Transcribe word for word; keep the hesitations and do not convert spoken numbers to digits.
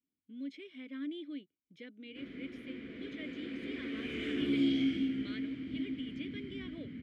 मुझे हैरानी हुई जब मेरे फ्रिज से कुछ अजीब सी आवाज़ें आने लगी, मानो यह डीजे बन गया हो।